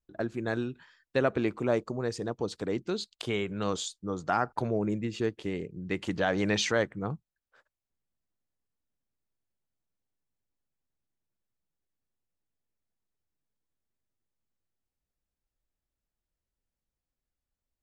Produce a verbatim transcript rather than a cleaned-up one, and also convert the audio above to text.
al final de la película hay como una escena post créditos que nos, nos da como un indicio de que, de que ya viene Shrek, ¿no?